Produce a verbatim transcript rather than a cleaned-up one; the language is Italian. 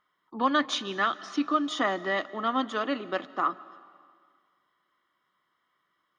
Bonacina si concede una maggiore libertà.